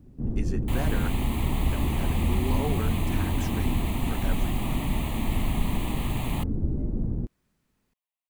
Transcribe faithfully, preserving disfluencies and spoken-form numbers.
Is it better that we have a lower tax rate for everyone?